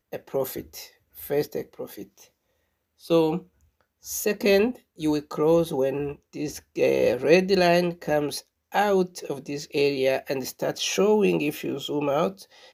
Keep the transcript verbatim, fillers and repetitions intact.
a profit. First, take profit. So second, you will cross when this uh, red line comes out of this area and start showing. If you zoom out,